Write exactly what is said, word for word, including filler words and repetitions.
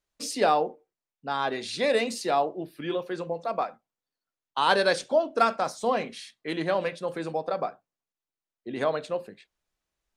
na área gerencial, o Freeland fez um bom trabalho. A área das contratações, ele realmente não fez um bom trabalho. Ele realmente não fez.